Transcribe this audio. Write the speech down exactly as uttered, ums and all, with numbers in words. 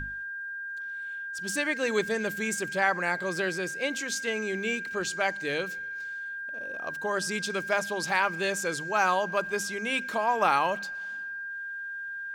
Specifically within the Feast of Tabernacles, there's this interesting, unique perspective. Uh, of course, each of the festivals have this as well, but this unique call out